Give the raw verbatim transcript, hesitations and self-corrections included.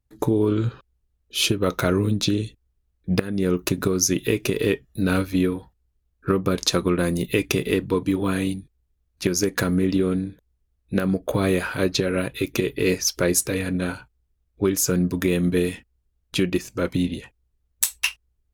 Cool, Shiba Karungi, Daniel Kigozi aka Navio, Robert Chagulanyi aka Bobby Wine, Jose Chameleone, Namukwaya Hajara aka Spice Diana, Wilson Bugembe, Judith Babirye.